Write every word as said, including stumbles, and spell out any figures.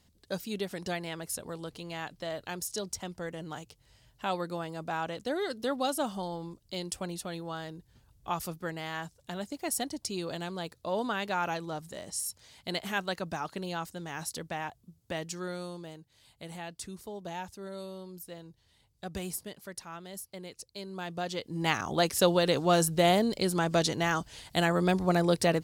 a few different dynamics that we're looking at that I'm still tempered in like how we're going about it. There there was a home in twenty twenty-one off of Bernath, and I think I sent it to you, and I'm like, oh my God, I love this. And it had like a balcony off the master ba- bedroom, and it had two full bathrooms and a basement for Thomas, and it's in my budget now. Like, so what it was then is my budget now. And I remember when I looked at it